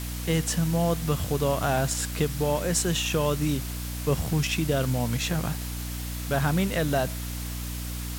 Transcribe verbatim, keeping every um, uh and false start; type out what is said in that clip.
اعتماد به خدا است که باعث شادی و خوشی در ما می شود. به همین علت